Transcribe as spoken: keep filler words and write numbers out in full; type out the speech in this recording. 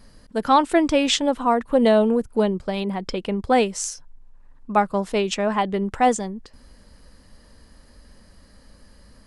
The confrontation of Hardquanonne with Gwynplaine had taken place. Barkilphedro had been present.